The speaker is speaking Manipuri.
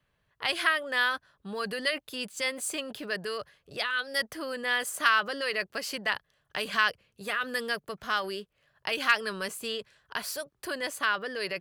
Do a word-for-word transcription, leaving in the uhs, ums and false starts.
ꯑꯩꯍꯥꯛꯅ ꯃꯣꯗ꯭ꯌꯨꯂꯔ ꯀꯤꯆꯟ ꯁꯤꯡꯈꯤꯕꯗꯨ ꯌꯥꯝꯅ ꯊꯨꯅ ꯁꯥꯕ ꯂꯣꯏꯔꯛꯄꯁꯤꯗ ꯑꯩꯍꯥꯛ ꯌꯥꯝꯅ ꯉꯛꯄ ꯐꯥꯎꯏ ꯫ ꯑꯩꯍꯥꯛꯅ ꯃꯁꯤ ꯑꯁꯨꯛ ꯊꯨꯅ ꯁꯥꯕ ꯂꯣꯏꯔꯛ